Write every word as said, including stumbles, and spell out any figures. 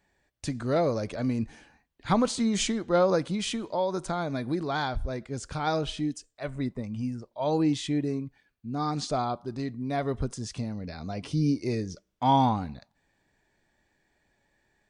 to grow. Like, I mean, how much do you shoot, bro? Like, you shoot all the time. Like, we laugh, like, because Kyle shoots everything. He's always shooting nonstop. The dude never puts his camera down. Like, he is on